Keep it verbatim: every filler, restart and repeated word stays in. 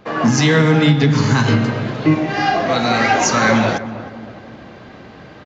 Zero need to clap. But, uh, sorry, I'm not.